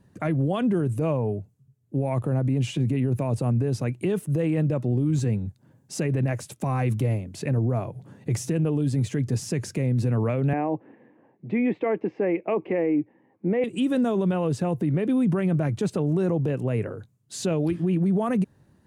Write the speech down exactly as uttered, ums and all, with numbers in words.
I wonder, though, Walker, and I'd be interested to get your thoughts on this, like if they end up losing, say, the next five games in a row, extend the losing streak to six games in a row now, do you start to say, okay, maybe, even though LaMelo's healthy, maybe we bring him back just a little bit later? So we we, we want to get